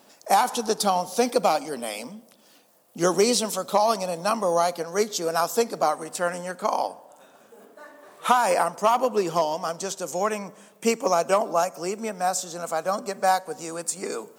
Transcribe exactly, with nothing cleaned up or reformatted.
After the tone, think about your name, your reason for calling, and a number where I can reach you, and I'll think about returning your call. Hi, I'm probably home. I'm just avoiding people I don't like. Leave me a message, and if I don't get back with you, it's you.